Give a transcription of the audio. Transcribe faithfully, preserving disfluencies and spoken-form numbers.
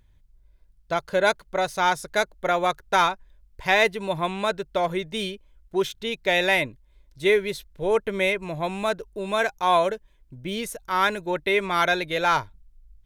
तखरक प्रशासकक प्रवक्ता फैज मोहम्मद तौहीदी पुष्टि कयलनि, जे विस्फोटमे मोहम्मद उमर आओर बीस आन गोटे मारल गेलाह।